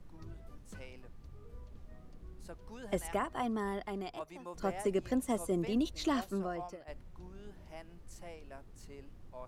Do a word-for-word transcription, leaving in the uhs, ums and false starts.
Es gab einmal eine etwas trotzige Prinzessin, die nicht schlafen wollte.